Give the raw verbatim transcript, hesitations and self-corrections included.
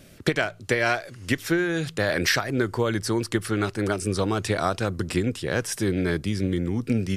Peter, der Gipfel, der entscheidende Koalitionsgipfel nach dem ganzen Sommertheater beginnt jetzt in diesen Minuten. Die